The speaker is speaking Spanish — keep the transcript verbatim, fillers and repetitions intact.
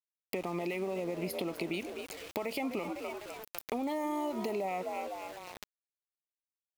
pero me alegro de haber visto lo que vi. Por ejemplo, una de las